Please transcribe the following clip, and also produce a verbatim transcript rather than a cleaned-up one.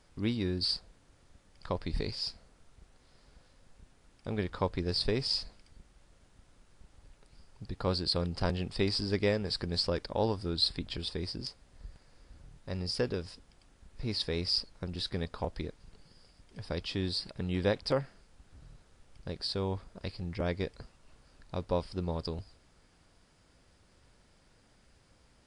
reuse, copy face. I'm going to copy this face. Because it's on tangent faces again, it's going to select all of those features faces, and instead of paste face, I'm just going to copy it. If I choose a new vector, like so, I can drag it above the model.